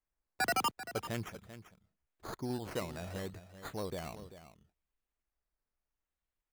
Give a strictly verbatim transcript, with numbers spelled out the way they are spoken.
Attention, attention. School zone ahead, slow down.